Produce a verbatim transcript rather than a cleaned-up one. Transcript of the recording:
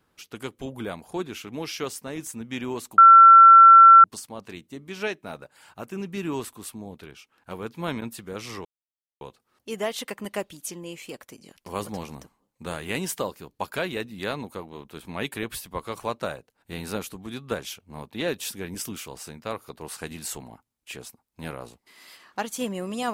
что ты как по углям ходишь, и можешь еще остановиться на березку, посмотреть. Тебе бежать надо, а ты на березку смотришь, а в этот момент тебя жжет. И дальше как накопительный эффект идет. Возможно. Вот да, я не сталкивал. Пока я, я, ну, как бы, то есть моей крепости пока хватает. Я не знаю, что будет дальше. Но вот я, честно говоря, не слышал о санитарах, которые сходили с ума. Честно, ни разу. Артемий, у меня